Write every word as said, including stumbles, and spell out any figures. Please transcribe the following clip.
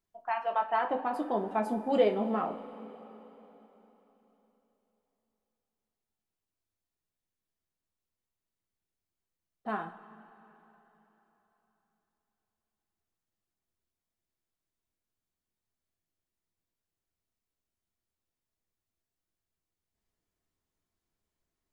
No caso, a batata eu faço como? Eu faço um purê normal. Tá.